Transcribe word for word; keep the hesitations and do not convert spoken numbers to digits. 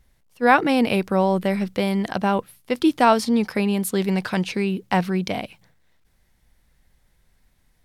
Throughout May and April, there have been about fifty thousand Ukrainians leaving the country every day.